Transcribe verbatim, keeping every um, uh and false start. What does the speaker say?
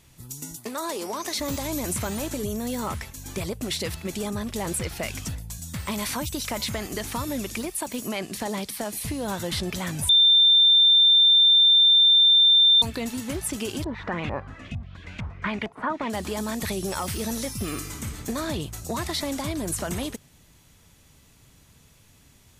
Neu Watershine Diamonds von Maybelline New York. Der Lippenstift mit Diamantglanzeffekt. Eine feuchtigkeitsspendende Formel mit Glitzerpigmenten verleiht verführerischen Glanz. Funkeln wie winzige Edelsteine. Ein bezaubernder Diamantregen auf ihren Lippen. Neu Watershine Diamonds von Maybelline.